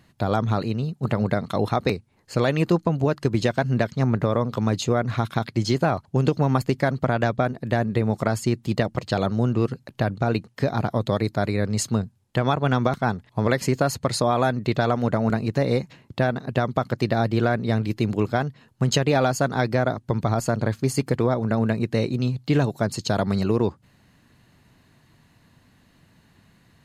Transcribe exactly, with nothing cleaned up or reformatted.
dalam hal ini Undang-Undang K U H P. Selain itu, pembuat kebijakan hendaknya mendorong kemajuan hak-hak digital untuk memastikan peradaban dan demokrasi tidak berjalan mundur dan balik ke arah otoritarianisme. Damar menambahkan, kompleksitas persoalan di dalam Undang-Undang I T E dan dampak ketidakadilan yang ditimbulkan menjadi alasan agar pembahasan revisi kedua Undang-Undang I T E ini dilakukan secara menyeluruh.